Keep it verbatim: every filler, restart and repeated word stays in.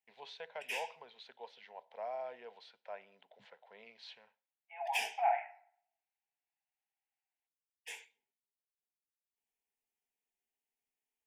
E você é carioca, mas você gosta de uma praia? Você tá indo com frequência? Eu amo praia.